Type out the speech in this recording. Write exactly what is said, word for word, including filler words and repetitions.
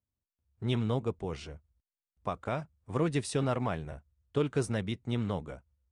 Немного позже. Пока, вроде все нормально, только знобит немного.